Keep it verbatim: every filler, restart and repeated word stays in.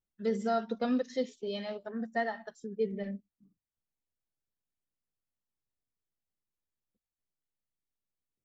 بالظبط، وكمان بتخس يعني، وكمان بتساعد على التخسيس جدا.